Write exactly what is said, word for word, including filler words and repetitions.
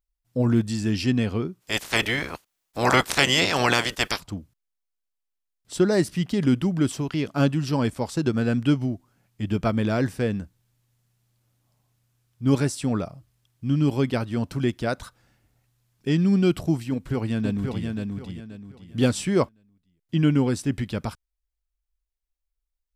On le disait généreux et très dur. On le craignait, on l'invitait partout. Cela expliquait le double sourire indulgent et forcé de Madame Debout et de Paméla Alphen. Nous restions là, nous nous regardions tous les quatre, et nous ne trouvions plus rien à nous dire. Rien à nous dire. Bien sûr, il ne nous restait plus qu'à partir.